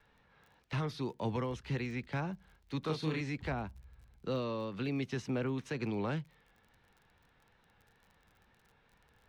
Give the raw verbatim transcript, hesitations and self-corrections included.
Tam sú obrovské rizika. Tuto sú rizika v limite smerujúce k nule.